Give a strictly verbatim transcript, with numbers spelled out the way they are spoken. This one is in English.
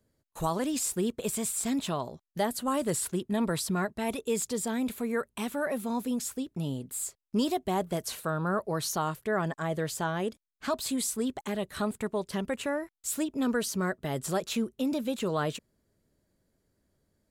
Quality sleep is essential. That's why the Sleep Number Smart Bed is designed for your ever-evolving sleep needs. Need a bed that's firmer or softer on either side? Helps you sleep at a comfortable temperature? Sleep Number Smart Beds let you individualize